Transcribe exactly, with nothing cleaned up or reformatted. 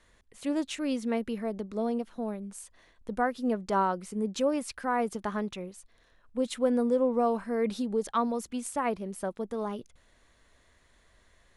Through the trees might be heard the blowing of horns, the barking of dogs, and the joyous cries of the hunters, which when the little Roe heard he was almost beside himself with delight.